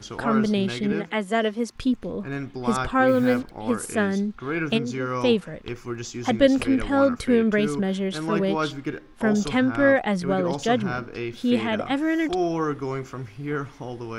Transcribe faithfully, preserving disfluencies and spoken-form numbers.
So combination as that of his people, and in black, his parliament, his son, and zero favorite, if we're just using had been compelled to embrace measures and for which, we from temper have, as well as judgment, he had ever entertained. Going from here all the way